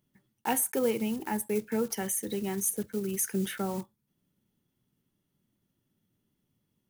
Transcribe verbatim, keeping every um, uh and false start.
escalating as they protested against the police control.